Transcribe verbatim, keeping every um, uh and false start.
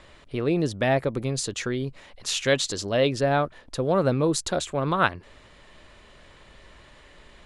He leaned his back up against a tree and stretched his legs out till one of them most touched one of mine.